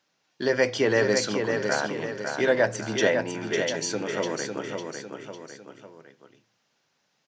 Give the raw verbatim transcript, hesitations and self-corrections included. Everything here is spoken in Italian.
Le vecchie leve sono contrarie, i ragazzi di Jenny invece sono favorevoli.